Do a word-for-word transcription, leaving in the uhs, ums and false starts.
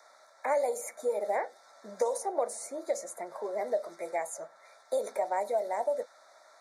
A la izquierda, dos amorcillos están jugando con Pegaso, el caballo alado de